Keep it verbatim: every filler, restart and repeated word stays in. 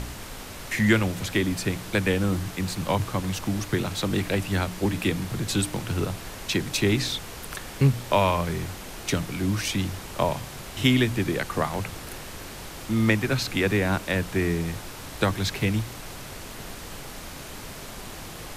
hyre nogle forskellige ting. Blandt andet en sådan upcoming skuespiller, som ikke rigtig har brudt igennem på det tidspunkt, der hedder Chevy Chase. Mm. Og øh, John Belushi og hele det der crowd. Men det, der sker, det er, at øh, Douglas Kenney